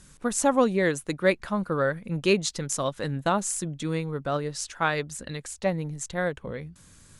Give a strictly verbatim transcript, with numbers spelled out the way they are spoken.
For several years, the great conqueror engaged himself in thus subduing rebellious tribes and extending his territory.